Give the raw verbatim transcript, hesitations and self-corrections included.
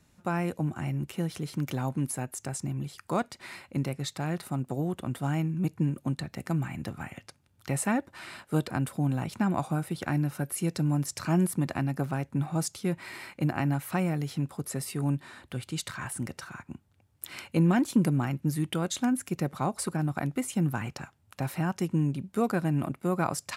Bei um einen kirchlichen Glaubenssatz, dass nämlich Gott in der Gestalt von Brot und Wein mitten unter der Gemeinde weilt. Deshalb wird an Fronleichnam auch häufig eine verzierte Monstranz mit einer geweihten Hostie in einer feierlichen Prozession durch die Straßen getragen. In manchen Gemeinden Süddeutschlands geht der Brauch sogar noch ein bisschen weiter. Da fertigen die Bürgerinnen und Bürger aus